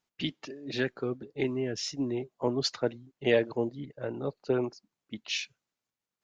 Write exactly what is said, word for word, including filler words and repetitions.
Pete Jacob est né à Sydney, en Australie et a grandi à Northern Beach.